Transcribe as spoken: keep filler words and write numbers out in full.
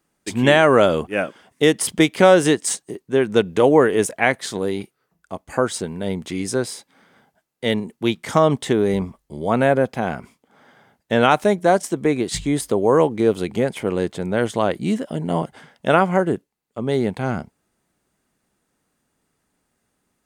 It's narrow. Yeah. It's because it's the the door is actually a person named Jesus, and we come to him one at a time. And I think that's the big excuse the world gives against religion. There's like, you know, and I've heard it a million times.